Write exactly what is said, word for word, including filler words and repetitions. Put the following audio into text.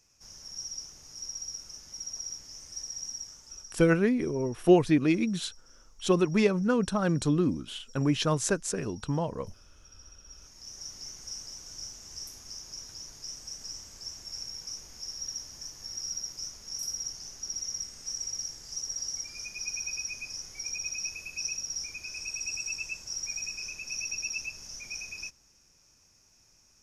Thirty or forty leagues, so that we have no time to lose, and we shall set sail tomorrow.